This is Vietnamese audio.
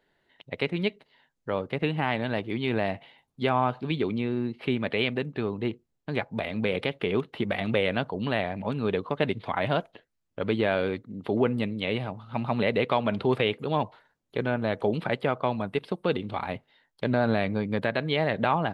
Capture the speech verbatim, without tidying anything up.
là cái thứ nhất. Rồi cái thứ hai nữa là kiểu như là do ví dụ như khi mà trẻ em đến trường đi, nó gặp bạn bè các kiểu, thì bạn bè nó cũng là mỗi người đều có cái điện thoại hết. Rồi bây giờ phụ huynh nhìn vậy không không không lẽ để con mình thua thiệt, đúng không? Cho nên là cũng phải cho con mình tiếp xúc với điện thoại. Cho nên là người người ta đánh giá là đó là